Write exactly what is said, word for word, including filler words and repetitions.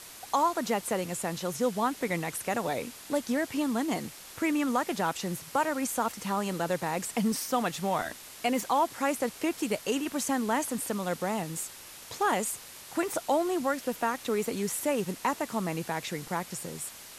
All the jet-setting essentials you'll want for your next getaway, like European linen, premium luggage options, buttery soft Italian leather bags, and so much more. And is all priced at fifty to eighty percent less than similar brands. Plus, Quince only works with factories that use safe and ethical manufacturing practices.